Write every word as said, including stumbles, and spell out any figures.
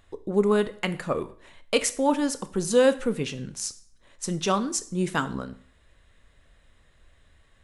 Woodward and Co, exporters of preserved provisions, St John's, Newfoundland.